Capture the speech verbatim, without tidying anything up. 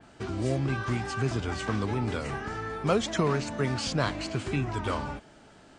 warmly greets visitors from the window. Most tourists bring snacks to feed the dog.